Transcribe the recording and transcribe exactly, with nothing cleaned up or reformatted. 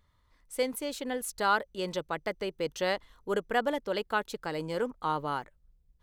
Sensational star என்ற பட்டத்தைப் பெற்ற ஒரு பிரபல தொலைக்காட்சிக் கலைஞரும் ஆவார்.